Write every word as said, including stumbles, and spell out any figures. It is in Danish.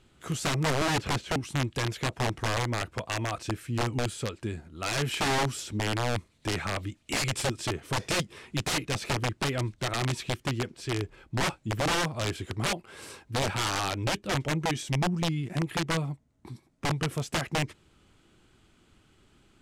kunne samle otteoghalvtreds tusind danskere på Employermark på Amager til fire udsolgte live shows, men det har vi ikke tid til, fordi i dag der skal vi bede om Daramy skifte hjem til mor i Hvidovre og F C København. Vi har nyt om Brøndbys mulige angriber bombeforstærkning.